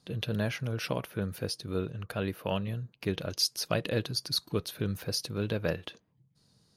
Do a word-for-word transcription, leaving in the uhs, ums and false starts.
Das International Short Film Festival in Kalifornien gilt als zweitältestes Kurzfilmfestival der Welt.